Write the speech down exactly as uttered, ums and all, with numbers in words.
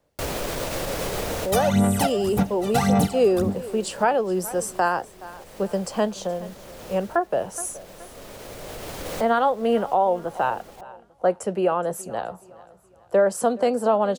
Let's see what we can do if we try to lose this fat with intention and purpose. And I don't mean all of the fat. Like, to be honest, no. There are some things that I want